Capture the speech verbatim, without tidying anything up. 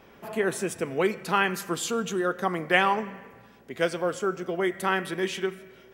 Healthcare system wait times for surgery are coming down because of our Surgical Wait Times initiative.